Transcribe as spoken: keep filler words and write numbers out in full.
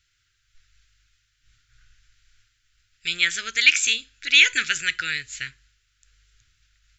Меня зовут Алексей. Приятно познакомиться.